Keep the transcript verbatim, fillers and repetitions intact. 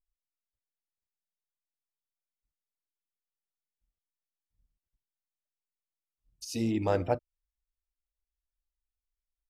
Sì, ma infatti